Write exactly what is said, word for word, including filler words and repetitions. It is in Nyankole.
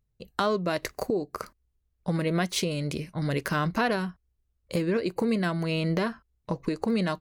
Albert Cook omuri Makindye omuri Kampala ebiro ikumi na mwenda okwikumi na